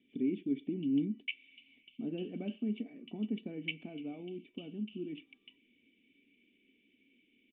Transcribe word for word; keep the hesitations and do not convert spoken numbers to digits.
três, gostei muito. Mas é, é basicamente, conta a história de um casal, tipo, aventuras.